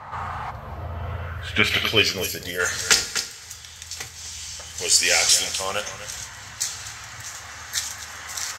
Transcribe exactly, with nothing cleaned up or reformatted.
Just a collision with the deer was the accident on it.